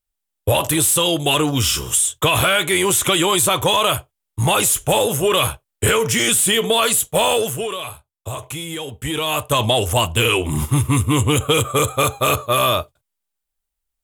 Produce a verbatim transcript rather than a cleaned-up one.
Atenção, marujos! Carreguem os canhões agora! Mais pólvora! Eu disse mais pólvora! Aqui é o pirata malvadão!